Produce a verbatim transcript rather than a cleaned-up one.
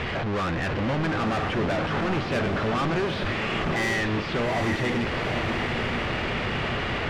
run. At the moment, I'm up to about twenty-seven kilometers, and so I'll be taking